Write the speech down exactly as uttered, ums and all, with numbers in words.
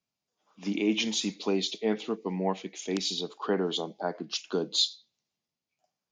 The agency placed anthropomorphic faces of critters on packaged goods.